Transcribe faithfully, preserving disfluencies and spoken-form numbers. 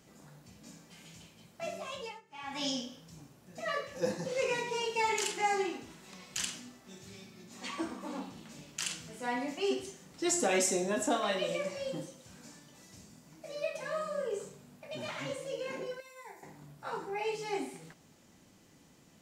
What's in your belly? Look, you got cake on his belly. What's on your feet? Just icing, that's all I need. Look at your feet. Look at your toes. Look at the icing everywhere. Oh, gracious.